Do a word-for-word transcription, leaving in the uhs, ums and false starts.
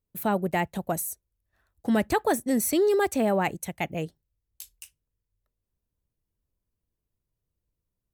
fa guda takwas, kuma takwas ɗin sun yi mata yawa ita kaɗai.